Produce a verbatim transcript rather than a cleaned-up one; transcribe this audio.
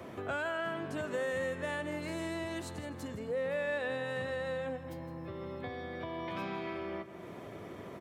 until they vanished into the air.